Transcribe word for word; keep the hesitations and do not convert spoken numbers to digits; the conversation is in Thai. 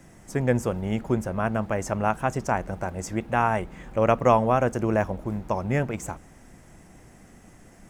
ซึ่งเงินส่วนนี้คุณสามารถนำไปชำระค่าใช้จ่ายต่างๆในชีวิตได้เรารับรองว่าเราจะดูแลของคุณต่อเนื่องไปอีกสัก